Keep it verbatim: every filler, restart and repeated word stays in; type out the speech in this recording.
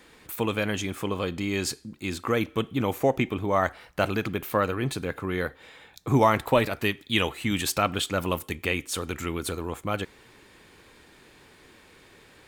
full of energy and full of ideas is great. But, you know, for people who are that a little bit further into their career, who aren't quite at the, you know, huge established level of the Gates or the Druids or the Rough Magic,